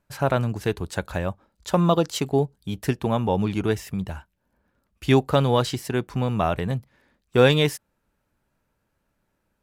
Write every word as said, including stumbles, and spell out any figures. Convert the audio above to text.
사라는 곳에 도착하여 천막을 치고 이틀 동안 머물기로 했습니다. 비옥한 오아시스를 품은 마을에는 여행의